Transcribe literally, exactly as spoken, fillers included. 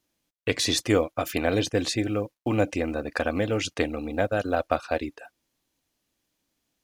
Existió a finales del siglo una tienda de caramelos denominada La Pajarita.